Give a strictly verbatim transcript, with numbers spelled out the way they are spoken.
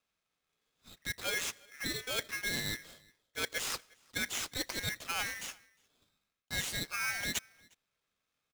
Because you don't believe that the, that speaking in tongues is an art.